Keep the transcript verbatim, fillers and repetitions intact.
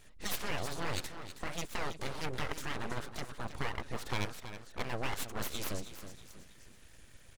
His fear was right, for he felt that he had got through the most difficult part of his task, and the rest was easy.